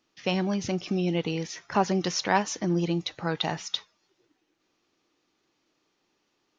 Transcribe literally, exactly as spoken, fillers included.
families, and communities, causing distress and leading to protest.